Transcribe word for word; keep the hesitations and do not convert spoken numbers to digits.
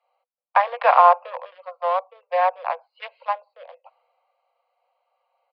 Einige Arten unserer Sorten werden als Zierpflanzen entdeckt.